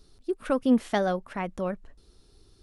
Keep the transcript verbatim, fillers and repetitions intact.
"You croaking fellow," cried Thorpe.